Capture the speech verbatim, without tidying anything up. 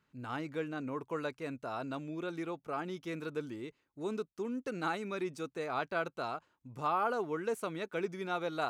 ನಾಯಿಗಳ್ನ ನೋಡ್ಕೊಳಕ್ಕೆ ಅಂತ ನಮ್ಮೂರಲ್ಲಿರೋ ಪ್ರಾಣಿ ಕೇಂದ್ರದಲ್ಲಿ ಒಂದ್ ತುಂಟ್ ನಾಯಿಮರಿ ಜೊತೆ ಆಟಾಡ್ತಾ ಭಾಳ ಒಳ್ಳೆ ಸಮಯ ಕಳೆದ್ವಿ ನಾವೆಲ್ಲ.